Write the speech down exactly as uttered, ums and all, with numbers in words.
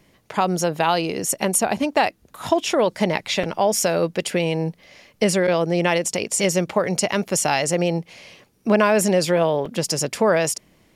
problems of values. And so I think that cultural connection also between Israel and the United States is important to emphasize. I mean, when I was in Israel just as a tourist,